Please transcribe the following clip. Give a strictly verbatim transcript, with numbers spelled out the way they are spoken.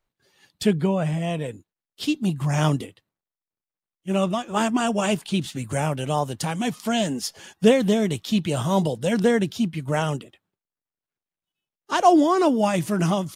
to go ahead and keep me grounded. You know, my, my wife keeps me grounded all the time. My friends, they're there to keep you humble. They're there to keep you grounded. I don't want a wife or